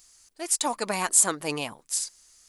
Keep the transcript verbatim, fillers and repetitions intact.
Let's talk about something else.